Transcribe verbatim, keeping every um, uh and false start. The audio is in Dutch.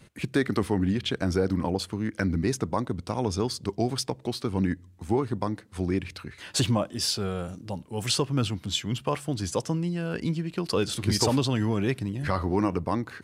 Je tekent een formuliertje en zij doen alles voor u. En de meeste banken betalen zelfs de overstapkosten van uw vorige bank volledig terug. Zeg maar, is uh, dan overstappen met zo'n pensioenspaarfonds, is dat dan niet uh, ingewikkeld? Allee, dat is toch iets anders dan een gewone rekening? Hè? Ga gewoon naar de bank,